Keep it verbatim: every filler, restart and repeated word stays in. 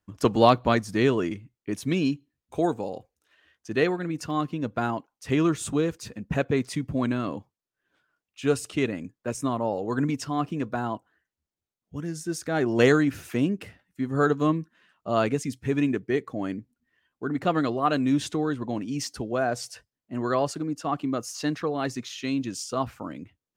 to Block Bites Daily. It's me, Corval. Today we're going to be talking about Taylor Swift and Pepe two point oh. Just kidding. That's not all. We're going to be talking about, what is this guy? Larry Fink, if you've heard of him. Uh, I guess he's pivoting to Bitcoin. We're going to be covering a lot of news stories. We're going east to west. And we're also going to be talking about centralized exchanges suffering.